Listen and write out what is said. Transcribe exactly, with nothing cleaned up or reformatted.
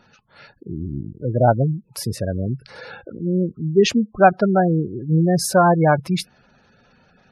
agrada-me, sinceramente. Deixe-me pegar também nessa área artística